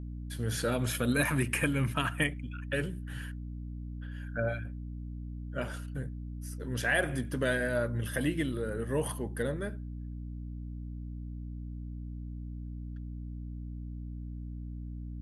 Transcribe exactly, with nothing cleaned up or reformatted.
مش مش آه مش فلاح بيتكلم معاك. لا، حلو. آه. آه. مش عارف، دي بتبقى من الخليج، ال- الرخ والكلام ده.